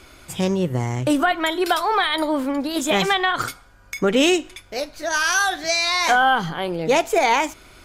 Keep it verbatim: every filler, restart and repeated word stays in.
Das Handy weg. Ich wollte mal lieber Oma anrufen, die ist ja Was? immer noch... Mutti? Bin zu Hause. Oh, eigentlich. Jetzt erst?